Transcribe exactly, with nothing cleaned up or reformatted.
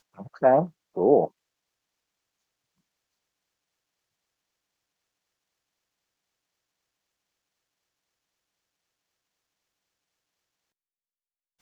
Okay, cool.